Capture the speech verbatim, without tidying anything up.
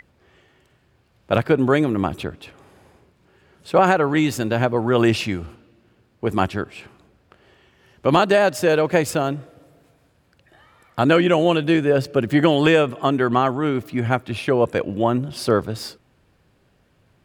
But I couldn't bring them to my church. So I had a reason to have a real issue with my church. But my dad said, okay, son, I know you don't want to do this, but if you're going to live under my roof, you have to show up at one service.